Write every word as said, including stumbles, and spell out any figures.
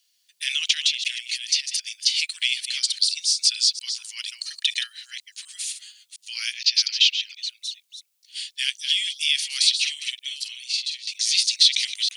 And Nitro T P M can attest to the integrity of customers' instances by providing cryptographic proof via attestation mechanisms. Now, new E F I security builds on existing security